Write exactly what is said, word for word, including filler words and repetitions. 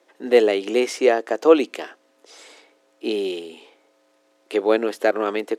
de la Iglesia Católica. Y qué bueno estar nuevamente